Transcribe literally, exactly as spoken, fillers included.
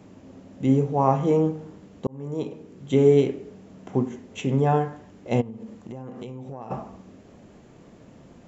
Bey Hua Heng Dominic J Puthucheary and Liang Eng Hwa